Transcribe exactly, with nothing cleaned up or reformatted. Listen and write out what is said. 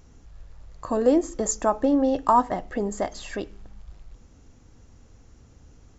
Collins IS dropping Me off At Prinsep Street